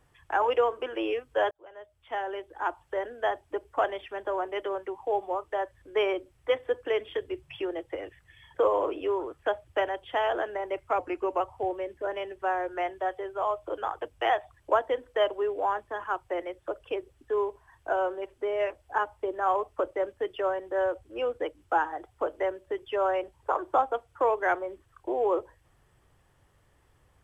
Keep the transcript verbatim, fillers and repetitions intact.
And we don't believe that when a child is absent, that the punishment or when they don't do homework, that the discipline should be punitive. So you suspend a child and then they probably go back home into an environment that is also not the best. What instead we want to happen is for kids to, um, if they're acting out, put them to join the music band, put them to join some sort of program in school.